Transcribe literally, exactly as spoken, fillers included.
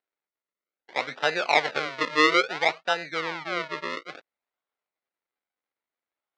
Abi tabii abi böyle uzaktan göründüğü gibi